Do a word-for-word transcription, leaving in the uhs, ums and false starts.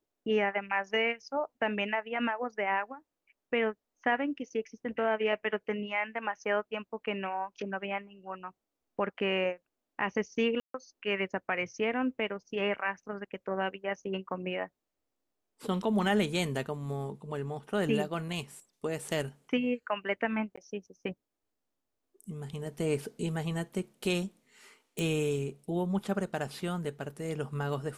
Y además de eso, también había magos de agua, pero saben que sí existen todavía, pero tenían demasiado tiempo que no, que no había ninguno, porque hace siglos que desaparecieron, pero sí hay rastros de que todavía siguen con vida. Son como una leyenda, como, como el monstruo del Sí, lago Ness, puede ser. sí, completamente, sí, sí, sí. Imagínate eso. Imagínate que eh, hubo mucha preparación de parte de los magos de